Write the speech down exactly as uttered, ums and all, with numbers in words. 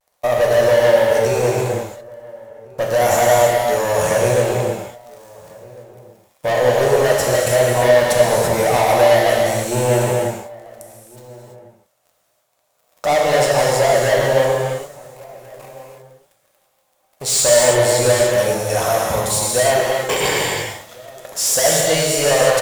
سجده زیارت